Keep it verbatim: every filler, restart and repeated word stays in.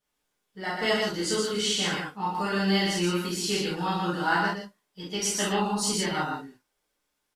La perte des Autrichiens en colonels et officiers de moindre grade est extrêmement considérable.